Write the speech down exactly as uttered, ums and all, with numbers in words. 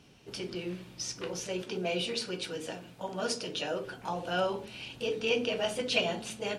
to do school safety measures, which was a, almost a joke, although it did give us a chance then